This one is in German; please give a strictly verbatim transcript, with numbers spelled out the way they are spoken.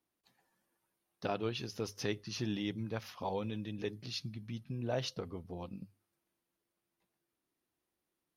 Dadurch ist das tägliche Leben der Frauen in den ländlichen Gebieten leichter geworden.